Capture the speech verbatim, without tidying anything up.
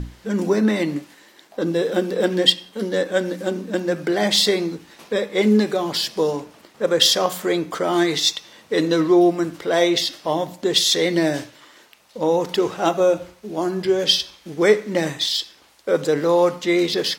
and women, and the and, and the and the and, and, and the blessing in the gospel of a suffering Christ in the Roman place of the sinner, or to have a wondrous witness of the Lord Jesus